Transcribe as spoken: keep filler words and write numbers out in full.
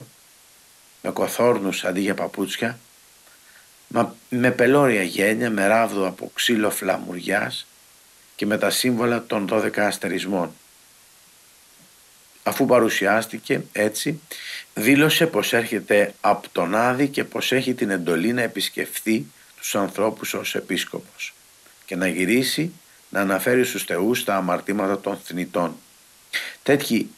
με κοθόρνους αντί για παπούτσια, με πελώρια γένια, με ράβδο από ξύλο φλαμουριάς και με τα σύμβολα των δώδεκα αστερισμών. Αφού παρουσιάστηκε έτσι, δήλωσε πως έρχεται από τον Άδη και πως έχει την εντολή να επισκεφθεί τους ανθρώπους ως επίσκοπος και να γυρίσει να αναφέρει στους θεούς τα αμαρτήματα των θνητών. Τέτοιοι